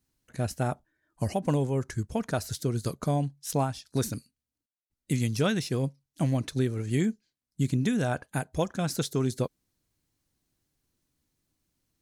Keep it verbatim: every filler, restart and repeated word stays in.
podcast app or hop on over to podcasterstories.com slash listen. If you enjoy the show and want to leave a review, you can do that at podcasterstories dot com.